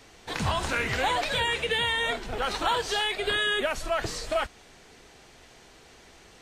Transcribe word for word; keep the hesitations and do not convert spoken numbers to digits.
Handtekening! Handtekening! Ja, straks! Handtekening! Ja, straks, straks!